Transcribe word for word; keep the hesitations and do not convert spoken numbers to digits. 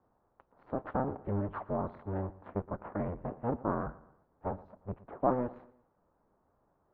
Such an image was meant to portray the emperor as victorious